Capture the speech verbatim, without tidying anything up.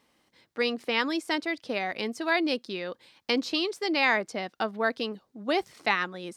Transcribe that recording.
bring family-centered care into our N I C U, and change the narrative of working with families